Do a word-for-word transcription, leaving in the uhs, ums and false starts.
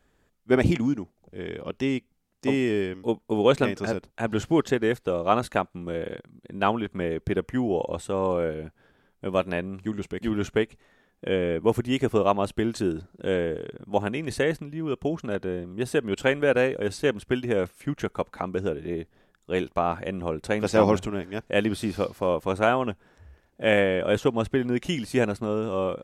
hvem er helt ude nu. Øh, og det, det og, og, og Røsland, han, han blev spurgt til det efter Randerskampen, øh, navnligt med Peter Bjur, og så øh, hvad var den anden? Julius Bæk. Julius Bæk. Øh, hvorfor de ikke har fået ret meget spilletid. Øh, hvor han egentlig sagde sådan lige ud af posen, at øh, jeg ser dem jo træne hver dag, og jeg ser dem spille de her Future Cup-kampe, hedder det. Det er reelt bare anden hold. Reserveholdsturnering, ja. Ja, lige præcis for, for, for reserverne. Øh, og jeg så mig spille nede i Kiel, siger han og sådan noget, og,